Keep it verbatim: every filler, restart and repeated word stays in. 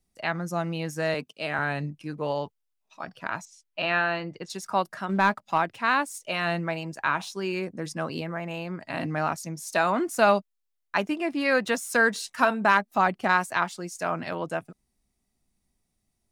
Amazon Music and Google Podcasts. And it's just called Comeback Podcast. And my name's Ashley. There's no E in my name, and my last name's Stone. So I think if you just search Comeback Podcast, Ashley Stone, it will definitely